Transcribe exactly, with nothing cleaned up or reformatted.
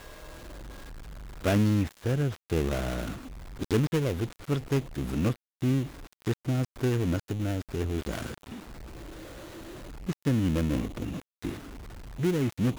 Pani starostova zemřela ve čtvrtek v noci šestnáctého na sedmnáctého září. Už jsem jí nemohl pomoci. Byla již noc